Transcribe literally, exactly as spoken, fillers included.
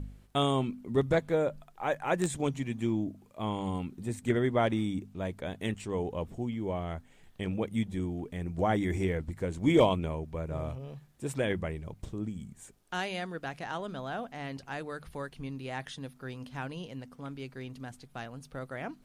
Um, Rebecca, I, I just want you to do um, just give everybody like an intro of who you are and what you do and why you're here, because we all know, but uh, mm-hmm. just let everybody know, please. I am Rebecca Alamillo, and I work for Community Action of Greene County in the Columbia Greene Domestic Violence Program.